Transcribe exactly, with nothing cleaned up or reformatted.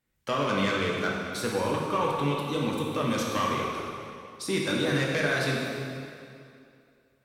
Talven jäljiltä se voi olla kauhtunut ja muistuttaa myös kaviota. Siitä lienee peräisin